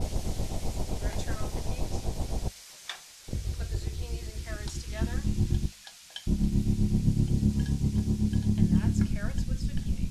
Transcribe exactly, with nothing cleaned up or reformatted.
We're going to turn off the heat, put the zucchinis and carrots together, and that's carrots with zucchini.